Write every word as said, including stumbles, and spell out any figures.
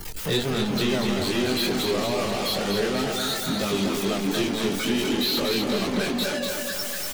És una antiga masia situada a la Sagrera de l'antic nucli històric de la Penya.